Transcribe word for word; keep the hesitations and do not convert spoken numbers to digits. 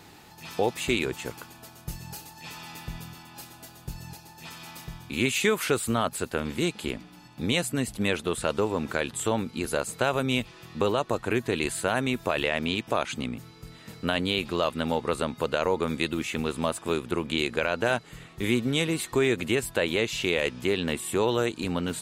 Общий очерк. Еще в шестнадцатом веке местность между Садовым кольцом и заставами была покрыта лесами, полями и пашнями. На ней, главным образом по дорогам, ведущим из Москвы в другие города, виднелись кое-где стоящие отдельно села и монастыри.